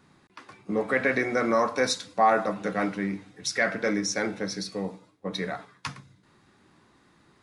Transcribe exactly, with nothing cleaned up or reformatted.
Located in the northeast part of the country, its capital is San Francisco Gotera.